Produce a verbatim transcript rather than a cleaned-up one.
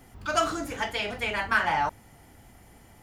ก็ต้องขึ้นสิคะเจเพราะเจนัดมาแล้ว